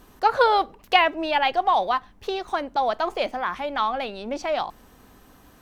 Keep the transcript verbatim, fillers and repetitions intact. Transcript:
ก็คือแกมีอะไรก็บอกว่าพี่คนโตต้องเสียสละให้น้องอะไรอย่างงี้ไม่ใช่หรอ